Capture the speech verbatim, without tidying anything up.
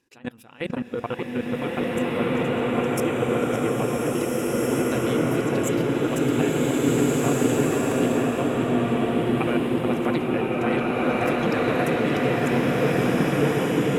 kleineren Vereinen und daneben wird er sich was enthalten. Aber, aber quasi, weil